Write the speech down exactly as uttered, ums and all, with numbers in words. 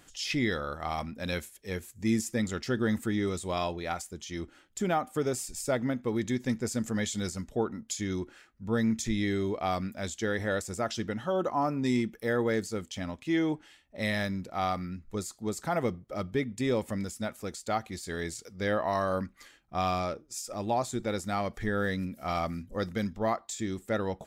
cheer. Um, and if if these things are triggering for you as well, we ask that you tune out for this segment. But we do think this information is important to bring to you, um, as Jerry Harris has actually been heard on the airwaves of Channel Q, and um, was was kind of a, a big deal from this Netflix docuseries. There are uh, a lawsuit that is now appearing um, or been brought to federal